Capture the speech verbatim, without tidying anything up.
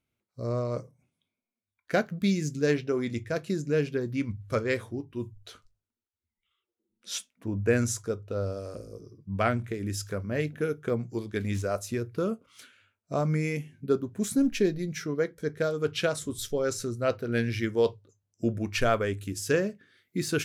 А, как би изглеждал или как изглежда един преход от студентската банка или скамейка към организацията? Ами да допуснем, че един човек прекарва част от своя съзнателен живот обучавайки се и